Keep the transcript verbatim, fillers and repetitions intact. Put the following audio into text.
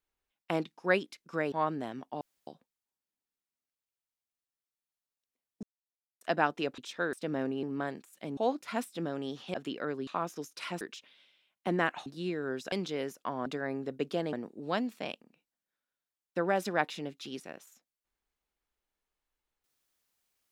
and great grace upon them all. About the church testimony months and whole testimony of the early apostles' church, and that years hinges on during the beginning one thing: the resurrection of Jesus.